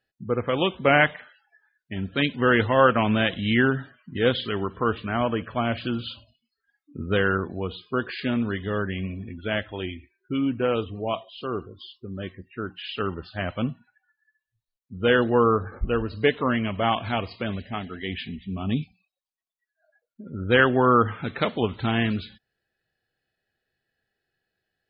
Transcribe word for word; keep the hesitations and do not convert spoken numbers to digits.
But if I look back and think very hard on that year, yes, there were personality clashes. There was friction regarding exactly who does what service to make a church service happen. There were there was bickering about how to spend the congregation's money. There were a couple of times